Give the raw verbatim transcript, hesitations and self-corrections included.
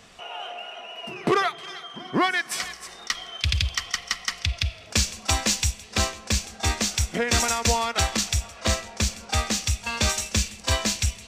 Run it. Play them and I want.